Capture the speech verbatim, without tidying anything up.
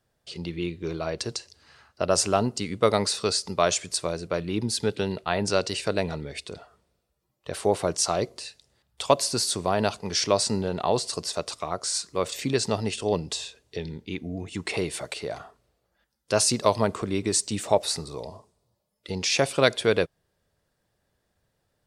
in die Wege geleitet, da das Land die Übergangsfristen beispielsweise bei Lebensmitteln einseitig verlängern möchte. Der Vorfall zeigt, trotz des zu Weihnachten geschlossenen Austrittsvertrags läuft vieles noch nicht rund im E U-U K-Verkehr. Das sieht auch mein Kollege Steve Hobson so. Den Chefredakteur der